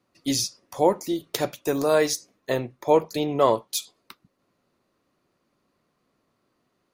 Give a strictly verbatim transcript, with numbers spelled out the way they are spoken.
is partly capitalized and partly not.